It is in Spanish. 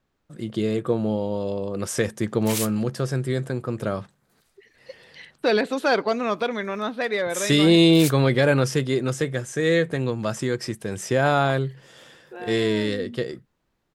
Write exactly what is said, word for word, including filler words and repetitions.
y quedé como, no sé, estoy como con muchos sentimientos encontrados. Suele suceder cuando uno termina una serie, ¿verdad? Y no es... Sí, como que ahora no sé qué, no sé qué hacer, tengo un vacío existencial. eh, Ay, ¿qué,